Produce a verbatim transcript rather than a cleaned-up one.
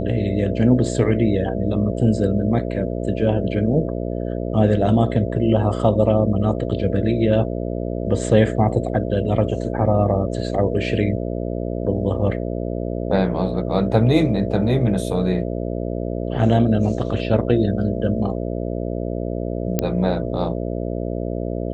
هي الجنوب السعودية، يعني لما تنزل من مكة باتجاه الجنوب هذه الأماكن كلها خضراء، مناطق جبلية. بالصيف ما تتعدى درجة الحرارة تسعة وعشرين بالظهر. فاهم قصدك. آه، انت منين انت منين من السعودية؟ أنا من المنطقة الشرقية، من الدمام. تمام اه.